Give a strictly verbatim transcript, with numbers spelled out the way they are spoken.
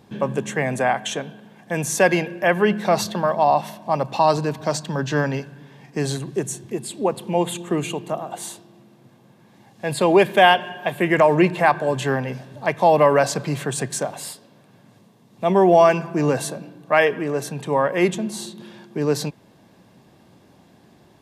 of the transaction. And setting every customer off on a positive customer journey is it's, it's what's most crucial to us. And so with that, I figured I'll recap our journey. I call it our recipe for success. Number one, we listen, right? We listen to our agents. We listen